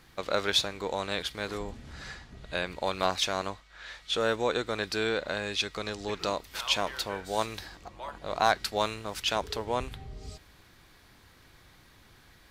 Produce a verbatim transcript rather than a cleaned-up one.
of every single Onyx medal um, on my channel. So uh, what you're going to do is you're going to load up chapter one, or act one of chapter one.